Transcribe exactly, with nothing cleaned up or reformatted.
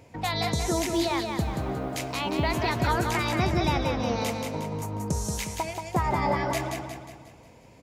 Tell us two p m and the checkout time is eleven a m Pets are allowed